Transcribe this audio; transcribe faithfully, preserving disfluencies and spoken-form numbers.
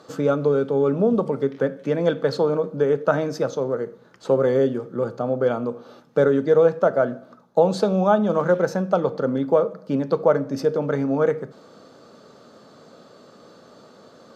fiando de todo el mundo porque te, tienen el peso de, de esta agencia sobre, sobre ellos, los estamos velando. Pero yo quiero destacar, once en un año no representan los tres mil quinientos cuarenta y siete hombres y mujeres que